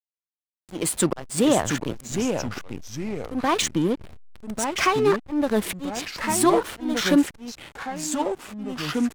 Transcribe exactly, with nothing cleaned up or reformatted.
ist sogar sehr speziell. Zum Beispiel, Zum Beispiel keine andere Fee so viele Schimpfwörter so viele Schimpf